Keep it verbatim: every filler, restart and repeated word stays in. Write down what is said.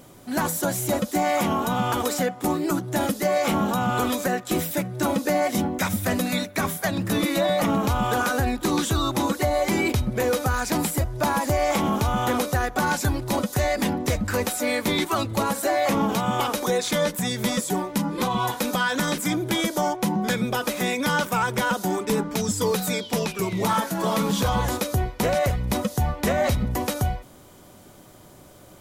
La société, projet pour nous tendre, une nouvelle qui fait tomber, les cafés n'ril, cafés n'crier, la langue toujours boudée, mais au pas j'aime séparer, les moutailles pas j'aime contrer, mais des chrétiens vivants croisés, pas prêcher division, pas n'intime pi bon, même pas hang à vagabonder pour sortir pour blum, wap comme George.